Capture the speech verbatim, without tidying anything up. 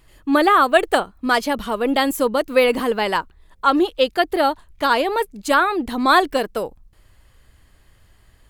मला आवडतं माझ्या भावंडांसोबत वेळ घालवायला. आम्ही एकत्र कायमच जाम धमाल करतो.